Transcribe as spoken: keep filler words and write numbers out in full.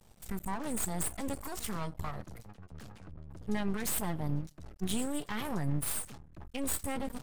Performances in the Cultural Park. Number seven. Gili Islands. Instead of a